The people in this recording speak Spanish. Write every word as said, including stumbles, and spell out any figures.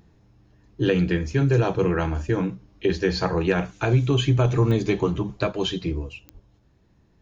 La intención de la programación es desarrollar hábitos y patrones de conducta positivos.